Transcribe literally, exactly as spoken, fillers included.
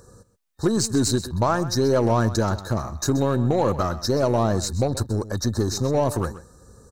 Please visit my J L I dot com to learn more about J L I's multiple educational offerings.